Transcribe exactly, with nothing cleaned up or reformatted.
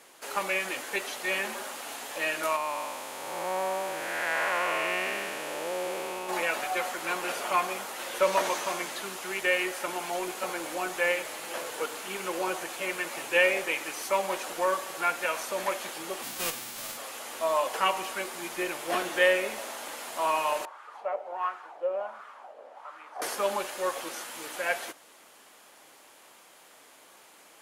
come in and pitched in, and uh, we have the different members coming. Some of them are coming two, three days. Some of them only coming one day. But even the ones that came in today, they did so much work, knocked out so much. You can look at the uh, accomplishment we did in one day. Um, Clap-a-rons are done. I mean, so much work was, was actually